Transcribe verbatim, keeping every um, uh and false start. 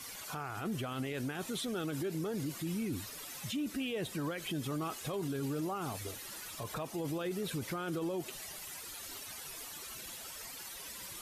Hi, I'm John Ed Matheson, and a good Monday to you. G P S directions are not totally reliable. A couple of ladies were trying to locate